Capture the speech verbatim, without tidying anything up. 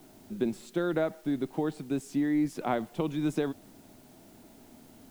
been stirred up through the course of this series. I've told you this every